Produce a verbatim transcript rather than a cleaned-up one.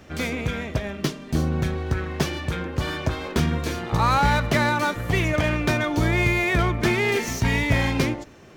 I've got a feeling that we'll be seeing each